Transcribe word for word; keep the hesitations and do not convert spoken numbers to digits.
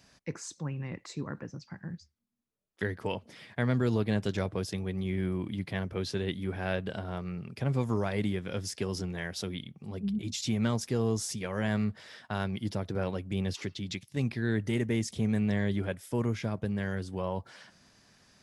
explain it to our business partners. Very cool. I remember looking at the job posting when you you kind of posted it, you had um, kind of a variety of, of skills in there. So you, like mm-hmm. H T M L skills, C R M, um, you talked about like being a strategic thinker, database came in there, you had Photoshop in there as well.